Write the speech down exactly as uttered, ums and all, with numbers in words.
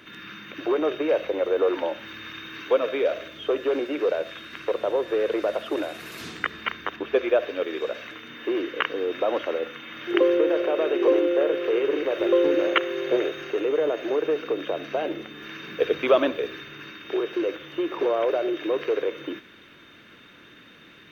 Buenos días, señor del Olmo. Buenos días. Soy Johnny Dígoras, portavoz de Ribatasuna. Usted dirá, señor Dígoras. Sí, eh, vamos a ver. Usted acaba de comentar que Ribatasuna eh, celebra las muertes con champán. Efectivamente. Pues le exijo ahora mismo que rectifique.